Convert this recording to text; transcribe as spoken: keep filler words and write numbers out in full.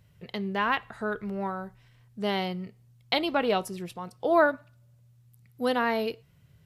And that hurt more than anybody else's response. Or when I